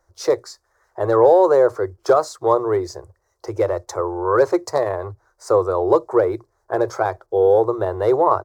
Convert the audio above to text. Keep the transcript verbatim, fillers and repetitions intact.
chicks, and they're all there for just one reason, to get a terrific tan so they'll look great and attract all the men they want.